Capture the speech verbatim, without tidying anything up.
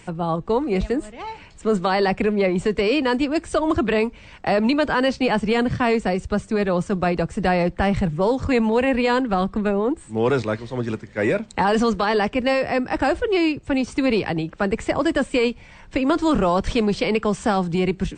Welkom, eerstens. Het was baie lekker om jou hier so te hê en dan die ook saamgebring. Um, niemand anders nie as Rian Gous, hy is pastoor daarso by Doxedayo Tygerwil. Goeiemôre Rian, welkom by ons. Môre, is lekker om saam met julle te kuier. Ja, dis ons baie lekker. Nou, um, ek hou van jou van die storie, Aniek, want ek sê altyd as jy vir iemand wil raad gee, moes jy eintlik al self deur die